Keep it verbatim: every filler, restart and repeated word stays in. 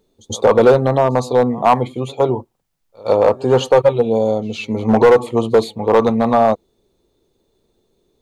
مستقبليا ان انا مثلا اعمل فلوس حلوه. آه، ابتدي اشتغل، آه، مش مش مجرد فلوس بس، مجرد ان انا